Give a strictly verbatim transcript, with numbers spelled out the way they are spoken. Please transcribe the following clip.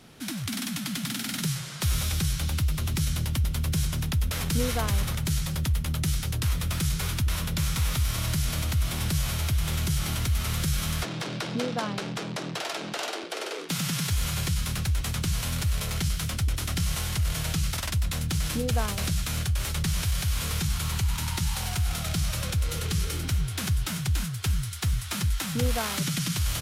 New vibe. New vibe. New vibe. New vibe.